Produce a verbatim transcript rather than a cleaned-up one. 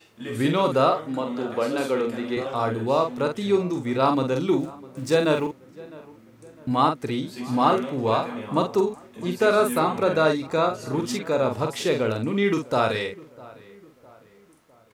ವಿನೋದ ಮತ್ತು ಬಣ್ಣಗಳೊಂದಿಗೆ ಆಡುವ ಪ್ರತಿಯೊಂದು ವಿರಾಮದಲ್ಲೂ ಜನರು ಮಾತ್ರಿ, ಮಾಲ್ಪುವಾ ಮತ್ತು ಇತರ ಸಾಂಪ್ರದಾಯಿಕ ರುಚಿಕರ ಭಕ್ಷ್ಯಗಳನ್ನು ನೀಡುತ್ತಾರೆ.